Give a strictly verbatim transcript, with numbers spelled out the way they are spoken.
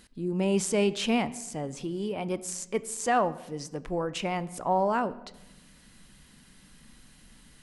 You may say chance, says he, and it's itself is the poor chance all out.